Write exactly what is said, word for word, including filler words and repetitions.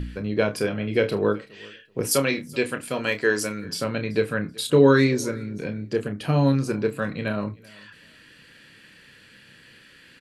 and you got to, I mean, you got to work with so many different filmmakers and so many different stories and, and different tones and different, you know,